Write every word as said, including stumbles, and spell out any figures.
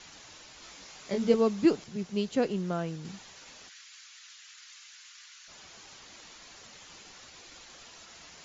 and they were built with nature in mind.